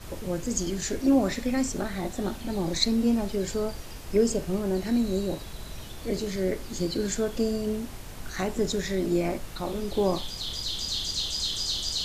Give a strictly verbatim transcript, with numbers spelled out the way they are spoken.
我自己就是因为我是非常喜欢孩子嘛，那么我身边呢就是说有一些朋友呢，他们也有，呃，就是也就是说跟孩子就是也讨论过。